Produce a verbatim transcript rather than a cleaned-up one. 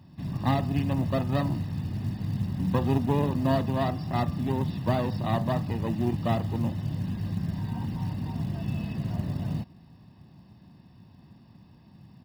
हाज़रीन मुकर्रम, बुजुर्गों, नौजवान साथियों, सिपाही साहबा के गयूर कारकुनों,